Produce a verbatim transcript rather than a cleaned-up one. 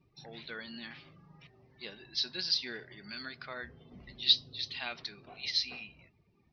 holder in there. Yeah, so this is your your memory card. You just just have to you see